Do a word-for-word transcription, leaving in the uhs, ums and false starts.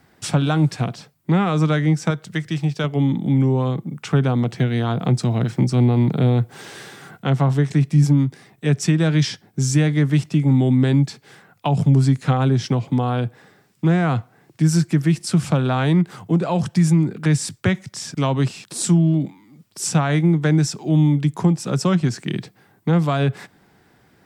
verlangt hat. Ne? Also da ging es halt wirklich nicht darum, um nur Trailer-Material anzuhäufen, sondern äh, einfach wirklich diesem erzählerisch sehr gewichtigen Moment auch musikalisch nochmal, naja, dieses Gewicht zu verleihen und auch diesen Respekt, glaube ich, zu zeigen, wenn es um die Kunst als solches geht. Ne? Weil